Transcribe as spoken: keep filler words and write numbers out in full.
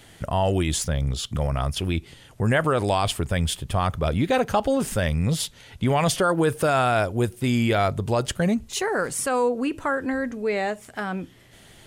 Always things going on. So we, we're never at a loss for things to talk about. You got a couple of things. Do you want to start with uh, with the uh, the blood screening? Sure. So we partnered with um,